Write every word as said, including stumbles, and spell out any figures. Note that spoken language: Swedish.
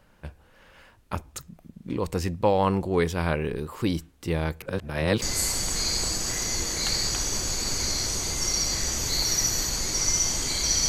Att låta sitt barn gå i så här skitiga... Nej.